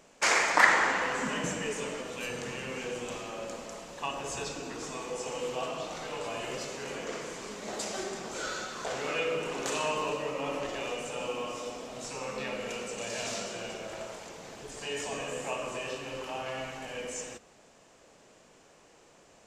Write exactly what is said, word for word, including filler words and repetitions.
Next piece I'm going to play for you is uh, Composition for Slow and Slow Lunch, built by yours truly. I wrote it well over a month ago, so I'm so lucky on the notes that I have. And, uh, it's based on improvisation of mine, and it's